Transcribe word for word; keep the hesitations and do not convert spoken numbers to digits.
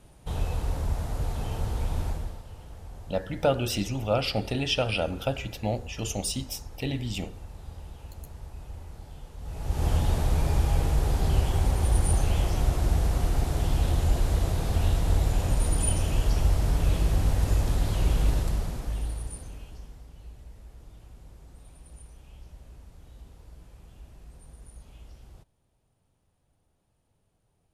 La plupart de ses ouvrages sont téléchargeables gratuitement sur son site Télévision.